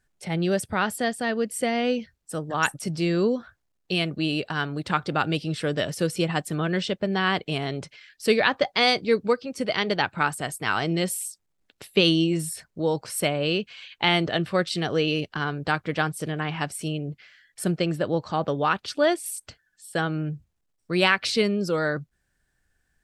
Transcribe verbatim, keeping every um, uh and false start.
tenuous process, I would say. It's a lot to do. And we um, we talked about making sure the associate had some ownership in that. And so you're at the end, you're working to the end of that process now in this phase, we'll say. And unfortunately, um, Doctor Johnston and I have seen some things that we'll call the watch list, some reactions or